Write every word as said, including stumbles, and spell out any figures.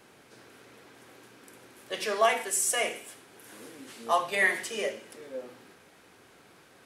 that your life is safe. I'll guarantee it.